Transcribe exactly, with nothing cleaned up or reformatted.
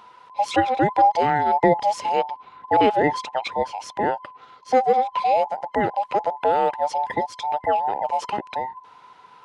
He started open down and bowed his head, when a voice to which Horses spoke, so that it appeared that the bullet for the bird was in constant agreement with his captain.